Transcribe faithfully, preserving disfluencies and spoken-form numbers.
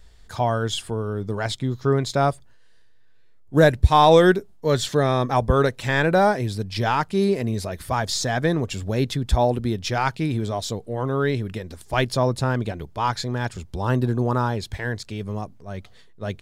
cars for the rescue crew and stuff. Red Pollard was from Alberta, Canada. He's the jockey, and he's like five seven, which is way too tall to be a jockey. He was also ornery. He would get into fights all the time. He got into a boxing match, was blinded in one eye. His parents gave him up like like